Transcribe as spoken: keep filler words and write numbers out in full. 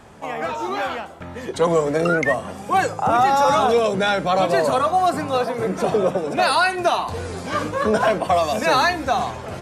야, 준영이야. 정우형, 내 눈을 봐. 왜? 어째 저러고. 정우형, 날 바라봐. 어째 저러고만 생각하십니까? 네, 아닙니다. 날 바라봐. 네, 아닙니다.